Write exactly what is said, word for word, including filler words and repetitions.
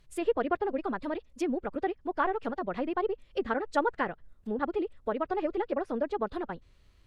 ସେହି ପରିବର୍ତ୍ତନଗୁଡ଼ିକ ମାଧ୍ୟମରେ ଯେ ମୁଁ ପ୍ରକୃତରେ ମୋ କାରର କ୍ଷମତା ବଢ଼ାଇ ଦେଇପାରିବି ଏ ଧାରଣା ଚମତ୍କାର। ମୁଁ ଭାବୁଥିଲି ପରିବର୍ତ୍ତନ ହେଉଥିଲା କେବଳ ସୌନ୍ଦର୍ଯ୍ୟ ବର୍ଦ୍ଧନ ପାଇଁ।